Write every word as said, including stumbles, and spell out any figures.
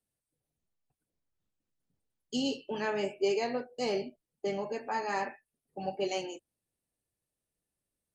Y una vez llegue al hotel, tengo que pagar como que la iniciación.